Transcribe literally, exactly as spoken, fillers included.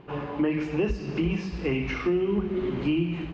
makes this beast a true geek